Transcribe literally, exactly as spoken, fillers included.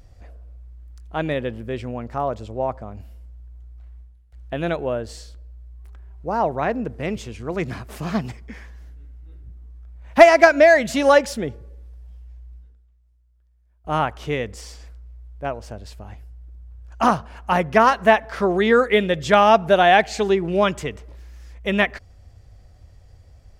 I made it at a Division One college as a walk-on. And then it was, wow, riding the bench is really not fun. Hey, I got married. She likes me. Ah, kids. That will satisfy. Ah, I got that career in the job that I actually wanted. In that